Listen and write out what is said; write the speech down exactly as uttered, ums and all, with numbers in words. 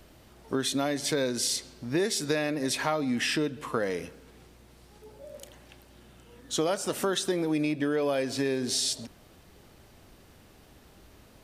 Verse nine says, "This then is how you should pray." So that's the first thing that we need to realize is